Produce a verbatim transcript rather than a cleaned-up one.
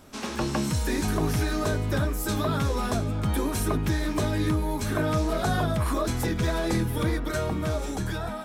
Ты кружила, танцевала, душу ты мою украла, хоть тебя и выбрал наука.